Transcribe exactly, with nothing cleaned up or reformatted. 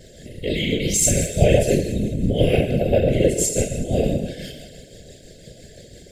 Ihr Lieben, ich sage heute guten Morgen, aber mir ist es dann morgen.